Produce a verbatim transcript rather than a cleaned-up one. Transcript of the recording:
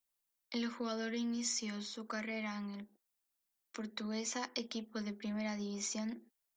El jugador inició su carrera en el Portuguesa, equipo de Primera División.